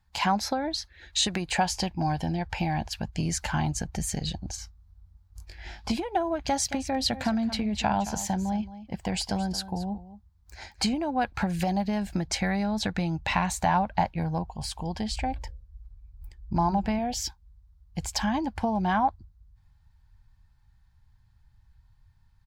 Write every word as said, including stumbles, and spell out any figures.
Counselors should be trusted more than their parents with these kinds of decisions. Do you know what guest speakers are coming to your child's assembly if they're still in school? Do you know what preventative materials are being passed out at your local school district? Mama bears, it's time to pull them out.